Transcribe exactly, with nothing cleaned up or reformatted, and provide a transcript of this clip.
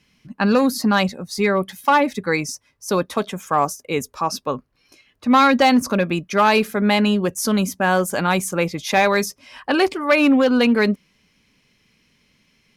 and lows tonight of zero to five degrees, so a touch of frost is possible. Tomorrow then it's going to be dry for many with sunny spells and isolated showers. A little rain will linger in